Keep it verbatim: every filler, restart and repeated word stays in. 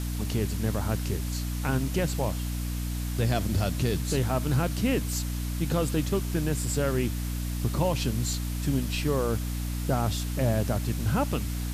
My kids have never had kids. And guess what? They haven't had kids. They haven't had kids because they took the necessary precautions to ensure that uh, that didn't happen.